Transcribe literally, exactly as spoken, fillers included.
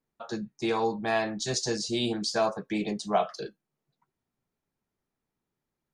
the old man just as he himself had been interrupted.